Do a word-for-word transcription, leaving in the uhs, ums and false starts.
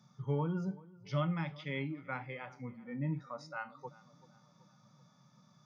هولز، جان مکی و هیئت مدیره نمی‌خواستند خود